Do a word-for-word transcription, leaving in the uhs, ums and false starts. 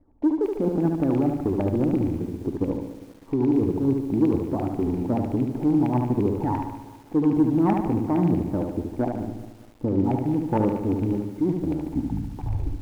This was taken up directly by the enemies of the patrol, who, with a great deal of saucy questions, came on to the attack, for they did not confine themselves to threatening. Their life in the forest was an excuse enough.